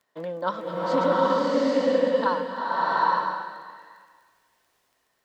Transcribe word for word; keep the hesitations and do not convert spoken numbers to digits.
หนึ่งเนาะ ค่ะ